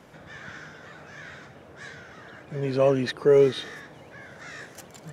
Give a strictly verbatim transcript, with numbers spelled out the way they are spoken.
And these all these crows